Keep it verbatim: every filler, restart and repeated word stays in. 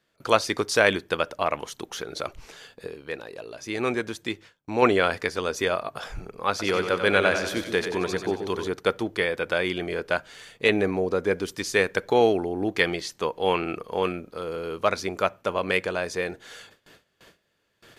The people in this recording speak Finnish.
Klassikot säilyttävät arvostuksensa Venäjällä. Siihen on tietysti monia ehkä sellaisia asioita, asioita venäläisessä yhteiskunnassa ja kulttuurissa, jotka tukee tätä ilmiötä. Ennen muuta tietysti se, että koulun lukemisto on, on ö, varsin kattava meikäläiseen